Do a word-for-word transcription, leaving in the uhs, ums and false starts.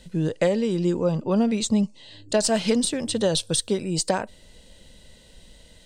byde alle elever en undervisning, der tager hensyn til deres forskellige start.